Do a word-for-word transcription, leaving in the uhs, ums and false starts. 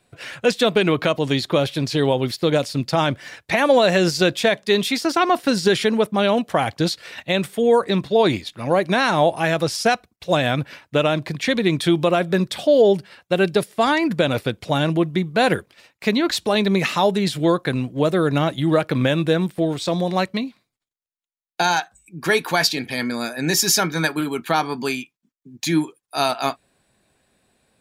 Let's jump into a couple of these questions here while we've still got some time. Pamela has uh, checked in. She says, I'm a physician with my own practice and four employees. Now, right now, I have a S E P plan that I'm contributing to, but I've been told that a defined benefit plan would be better. Can you explain to me how these work and whether or not you recommend them for someone like me? Uh, great question, Pamela. And this is something that we would probably do uh,